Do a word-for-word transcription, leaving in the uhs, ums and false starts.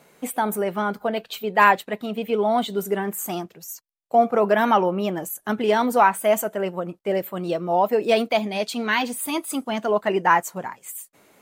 Estamos levando conectividade para quem vive longe dos grandes centros. Com o programa Alô Minas, ampliamos o acesso à telefonia móvel e à internet em mais de cento e cinquenta localidades rurais.